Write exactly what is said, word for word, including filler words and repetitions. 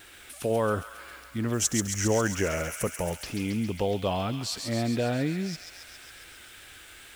for University of Georgia football team, the Bulldogs, and uh, he's